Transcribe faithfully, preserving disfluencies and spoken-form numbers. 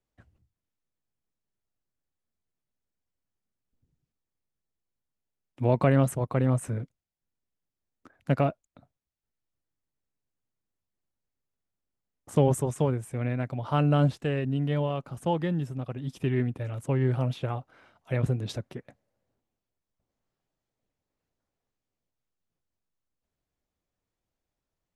わかります、わかります。なんか、そうそうそうですよね。なんかもう氾濫して人間は仮想現実の中で生きてるみたいな、そういう話はありませんでしたっけ？